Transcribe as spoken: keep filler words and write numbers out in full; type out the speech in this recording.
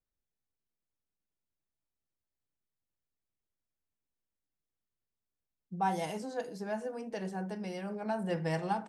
Vaya, eso se, se me hace muy interesante, me dieron ganas de verla